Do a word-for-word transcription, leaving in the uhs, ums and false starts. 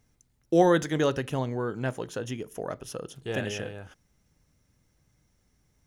Or it's going to be like The Killing where Netflix says you get four episodes. Yeah, finish yeah, it. Yeah.